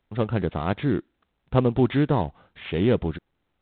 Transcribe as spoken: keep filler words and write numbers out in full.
上看着杂志，他们不知道，谁也不知